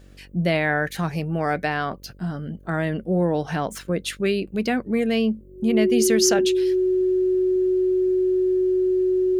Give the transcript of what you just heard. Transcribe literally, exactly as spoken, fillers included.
they're talking more about um, our own oral health, which we, we don't really, you know, these are such